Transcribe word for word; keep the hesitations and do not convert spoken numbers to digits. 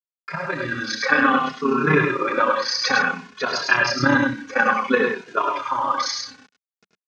Cabbages cannot live without stem, just as men cannot live without hearts.